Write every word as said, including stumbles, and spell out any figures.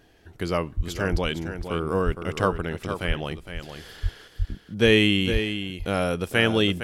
because I was translating, I was translating for, or, for, interpreting or interpreting for the family. For the family. They, they uh, the family, uh, the